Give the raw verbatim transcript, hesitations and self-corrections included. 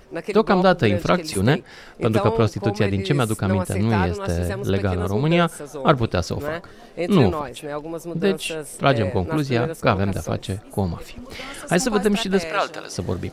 Deocamdată, infracțiune, pentru că prostituția, din ce mi-aduc aminte, nu este legală în România, ar putea să o facă. Nu o face. Deci, tragem concluzia că avem de-a face cu o mafie. Hai să vedem și despre altele să vorbim.